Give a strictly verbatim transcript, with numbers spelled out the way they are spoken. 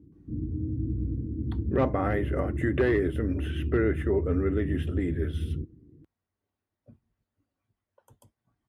Rabbis are Judaism's spiritual and religious leaders.